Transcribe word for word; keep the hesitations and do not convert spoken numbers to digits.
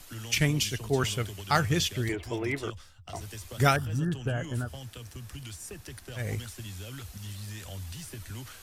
changed the course of our history as believers. God used that in a way.